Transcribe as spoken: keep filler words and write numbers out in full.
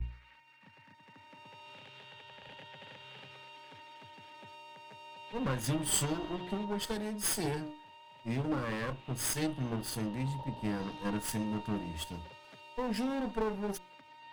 Mas eu sou o que eu gostaria de ser. Eu, na época, sempre meu sonho desde pequeno era ser motorista. Eu juro pra você.